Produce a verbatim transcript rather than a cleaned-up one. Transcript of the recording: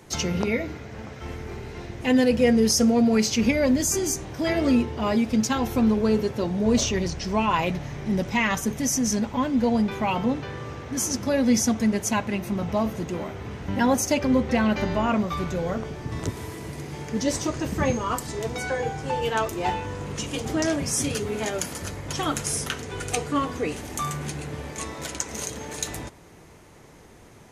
Moisture here. And then again, there's some more moisture here, and this is clearly, uh, you can tell from the way that the moisture has dried in the past, that this is an ongoing problem. This is clearly something that's happening from above the door. Now let's take a look down at the bottom of the door. We just took the frame off, so we haven't started cleaning it out yet, but you can clearly see we have chunks of concrete.